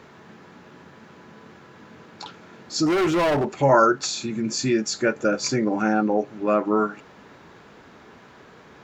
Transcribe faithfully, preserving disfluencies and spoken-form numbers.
So there's all the parts. You can see it's got the single handle lever.